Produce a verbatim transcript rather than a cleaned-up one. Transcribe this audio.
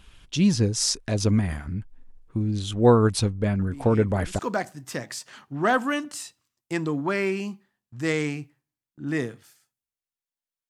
Jesus, as a man whose words have been recorded by... Let's go back to the text. Reverent in the way they live.